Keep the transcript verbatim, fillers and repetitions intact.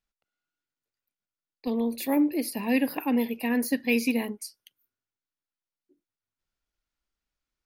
Donald Trump is de huidige Amerikaanse president.